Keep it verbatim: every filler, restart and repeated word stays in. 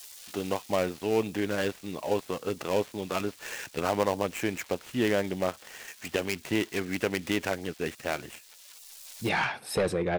nochmal so ein Döner essen aus, äh, draußen und alles. Dann haben wir nochmal einen schönen Spaziergang gemacht. Vitamin D, äh, Vitamin D tanken ist echt herrlich. Ja, sehr, sehr geil.